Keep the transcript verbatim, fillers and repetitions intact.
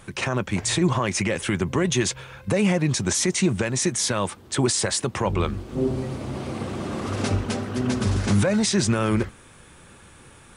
The canopy too high to get through the bridges, they head into the city of Venice itself to assess the problem. Venice is known